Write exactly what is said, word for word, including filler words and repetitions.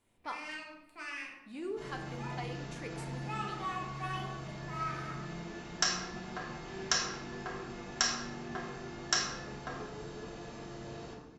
But you have been playing tricks with me.